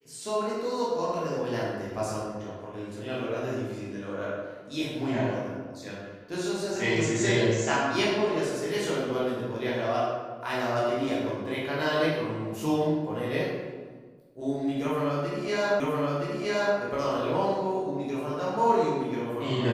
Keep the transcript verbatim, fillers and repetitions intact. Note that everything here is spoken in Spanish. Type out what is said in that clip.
Sobre todo con redoblantes pasa mucho, porque el sonido redoblante es difícil de lograr y es muy alta la grabación. Entonces eso se hace muy Sí, sí, sí. difícil. También podrías hacer eso, eventualmente podrías grabar a la batería con tres canales, con un zoom, ponele, un micrófono a la batería, micrófono a la batería, perdón, el bombo, un micrófono al tambor y un micrófono. Y